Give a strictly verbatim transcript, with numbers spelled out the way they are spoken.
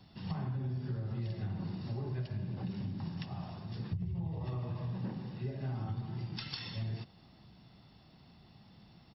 Prime Minister of Vietnam. Now, what does that mean? Uh, the people of Vietnam